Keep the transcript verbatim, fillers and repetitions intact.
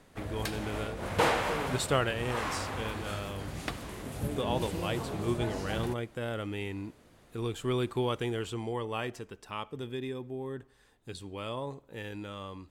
Going into the, the start of Ants, and um, the, all the lights moving around like that, I mean, it looks really cool. I think there's some more lights at the top of the video board as well, and um,